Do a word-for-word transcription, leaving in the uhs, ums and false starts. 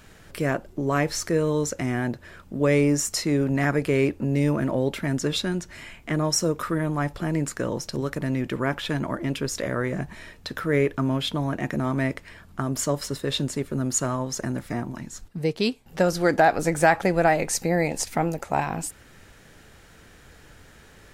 Get life skills and ways to navigate new and old transitions, and also career and life planning skills to look at a new direction or interest area to create emotional and economic um, self-sufficiency for themselves and their families. Vicki? Those were, that was exactly what I experienced from the class.